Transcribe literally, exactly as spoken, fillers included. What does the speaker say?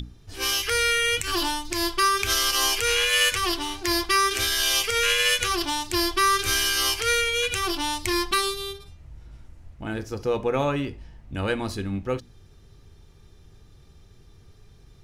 Bueno, esto es todo por hoy. Nos vemos en un próximo.